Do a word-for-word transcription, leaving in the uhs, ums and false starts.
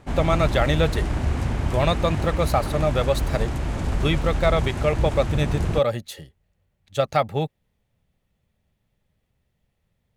ବର୍ତ୍ତମାନ ଜାଣିଲ ଯେ ଗଣତନ୍ତ୍ରକ ଶାସନ ବ୍ୟବସ୍ଥାରେ ଦୁଇ ପ୍ରକାର ବିକଳ୍ପ ପ୍ରତିନିଧିତ୍ୱ ରହିଛି, ଯଥା ଭୂ